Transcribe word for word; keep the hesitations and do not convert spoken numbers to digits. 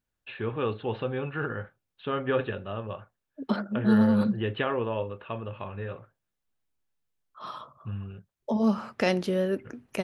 学会了做三明治，虽然比较简单吧，但是也加入到了他们的行列了。嗯，我感觉